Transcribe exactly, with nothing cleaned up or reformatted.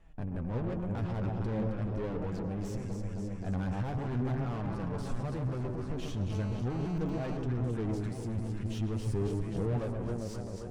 And the moment I had it dead, and there was Macy, and I had her in my arms and was flooding her with questions and holding the light to her face to see if she was safe all at once.